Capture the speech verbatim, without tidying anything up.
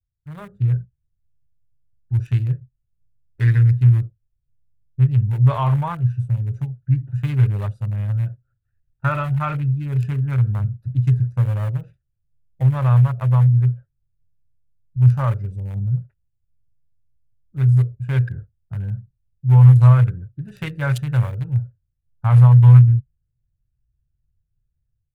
Diyorlar ki ya bu şeyi eldeki bu ne diyeyim bu bir armağan işi sonunda çok büyük bir şey veriyorlar sana yani. Her an her bilgiye erişebiliyorum ben iki tıkla beraber. Ona rağmen adam gidip boşa harcıyor zamanını. Ve z- şey yapıyor. Hani bu ona zarar veriyor. Bir de şey gerçeği de var değil mi? Her zaman doğru bilgi